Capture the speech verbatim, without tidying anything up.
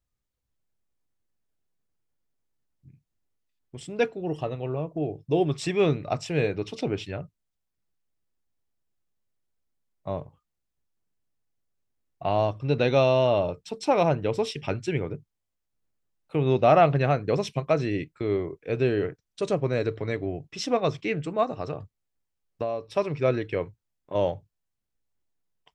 뭐 순댓국으로 가는 걸로 하고 너 뭐 집은 아침에 너 첫차 몇 시냐? 어. 아 근데 내가 첫차가 한 여섯 시 반쯤이거든? 그럼 너 나랑 그냥 한 여섯 시 반까지 그 애들 첫차 보낸 애들 보내고 피시방 가서 게임 좀만 하다 가자. 나 차 좀 기다릴 겸. 어.